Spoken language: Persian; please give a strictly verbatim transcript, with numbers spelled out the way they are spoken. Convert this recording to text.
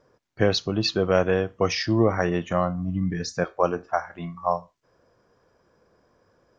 پرسپولیس ببره با شور و هیجان میریم به استقبال تحریم‌ها.